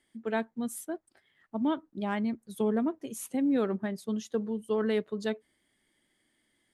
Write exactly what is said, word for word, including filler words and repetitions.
bırakması ama, yani, zorlamak da istemiyorum. Hani, sonuçta bu zorla yapılacak